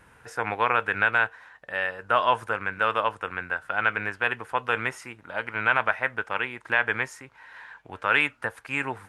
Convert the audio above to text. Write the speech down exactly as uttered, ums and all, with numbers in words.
بس مجرد ان انا آه، ده افضل من ده وده افضل من ده. فانا بالنسبه لي بفضل ميسي لاجل ان انا بحب طريقه لعب ميسي وطريقه تفكيره